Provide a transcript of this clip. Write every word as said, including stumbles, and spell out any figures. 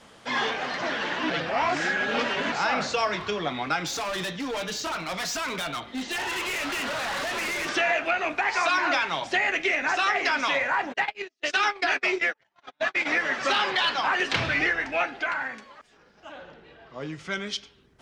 I'm sorry too, Lamont. I'm sorry that you are the son of a Sangano. You said it again, didn't you? Let me hear you say it. Well, I'm back on. Sangano. Say it again. I dare you say it. I dare you say it. Sangano. Let me hear it. Let me hear it. Sangano. I just want to hear it one time. Are you finished?